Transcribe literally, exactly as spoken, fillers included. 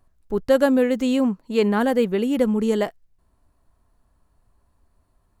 புத்தகம் எழுதியும் என்னால் அதை வெளியிட முடியல.